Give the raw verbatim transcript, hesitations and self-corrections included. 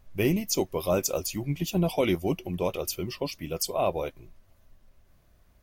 Bailey zog bereits als Jugendlicher nach Hollywood, um dort als Filmschauspieler zu arbeiten.